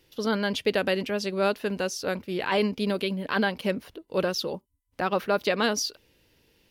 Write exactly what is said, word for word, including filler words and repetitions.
sondern später bei den Jurassic World-Filmen, dass irgendwie ein Dino gegen den anderen kämpft oder so. Darauf läuft ja immer das